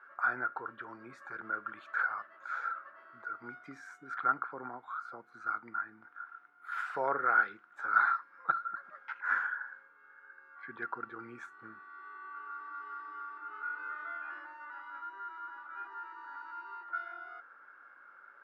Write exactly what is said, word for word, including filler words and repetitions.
ein Akkordeonist ermöglicht hat. Damit ist das Klangform auch sozusagen ein Vorreiter für die Akkordeonisten.